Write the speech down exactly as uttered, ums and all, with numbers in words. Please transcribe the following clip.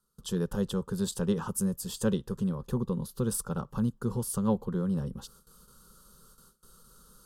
途中で体調を崩したり発熱したり、時には極度のストレスからパニック発作が起こるようになりました。